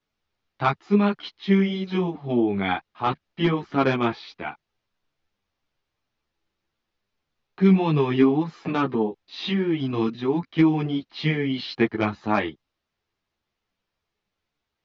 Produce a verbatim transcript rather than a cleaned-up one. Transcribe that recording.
竜巻注意情報が発表されました。雲の様子など周囲の状況に注意してください。